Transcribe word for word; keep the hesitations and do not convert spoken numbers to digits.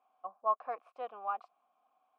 while Kurt stood and watched